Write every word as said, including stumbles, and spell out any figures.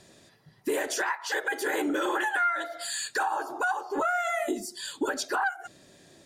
The attraction between Moon and Earth goes both ways, which causes